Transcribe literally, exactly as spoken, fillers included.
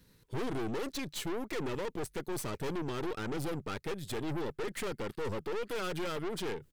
હું રોમાંચિત છું કે નવા પુસ્તકો સાથેનું મારું એમેઝોન પેકેજ જેની હું અપેક્ષા કરતો હતો તે આજે આવ્યું છે.